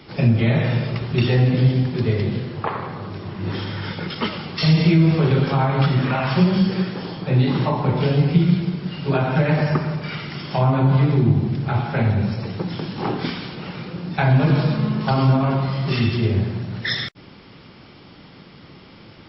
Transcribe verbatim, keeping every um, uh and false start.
and guests presenting today. Thank you for your time in classroom and this opportunity to address all of you as friends. I'm much honored to be here.